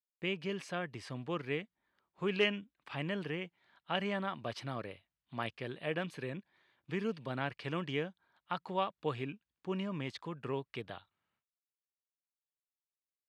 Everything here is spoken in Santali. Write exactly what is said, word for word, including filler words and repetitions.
ᱯᱮᱜᱮᱞ ᱥᱟ ᱰᱤᱥᱮᱢᱵᱚᱨ ᱨᱮ ᱦᱩᱭᱞᱮᱱ ᱯᱷᱟᱭᱱᱮᱞ ᱨᱮ ᱟᱨᱮ ᱟᱱᱟᱜ ᱵᱟᱪᱷᱱᱟᱣ ᱨᱮ ᱢᱟᱭᱠᱮᱞ ᱮᱰᱟᱢᱥ ᱨᱮᱱ ᱵᱤᱨᱩᱫᱽ ᱵᱟᱱᱟᱨ ᱠᱷᱮᱞᱚᱸᱰᱤᱭᱟᱹ ᱟᱠᱚᱣᱟᱜ ᱯᱚᱦᱤᱞ ᱯᱩᱱᱭᱟ ᱢᱮᱪ ᱠᱚ ᱰᱨᱚ ᱠᱮᱫᱟ ᱾